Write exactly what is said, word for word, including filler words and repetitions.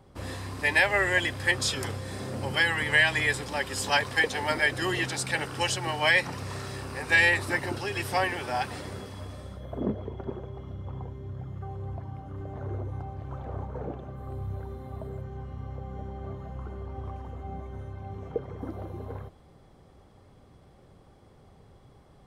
They never really pinch you, or very rarely is it like a slight pinch, and when they do, you just kind of push them away, and they, they're completely fine with that.